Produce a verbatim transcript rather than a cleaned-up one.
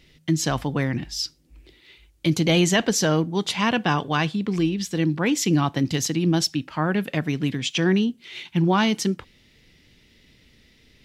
and self-awareness. In today's episode, we'll chat about why he believes that embracing authenticity must be part of every leader's journey and why it's important